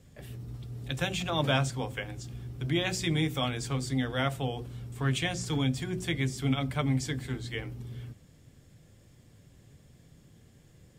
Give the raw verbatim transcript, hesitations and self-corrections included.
Attention all basketball fans. The B I C Maython is hosting a raffle for a chance to win two tickets to an upcoming Sixers game.